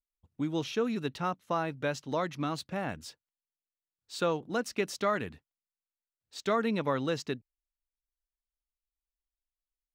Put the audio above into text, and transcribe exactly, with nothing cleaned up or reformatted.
We will show you the top five best large mouse pads. So, let's get started. Starting of our list at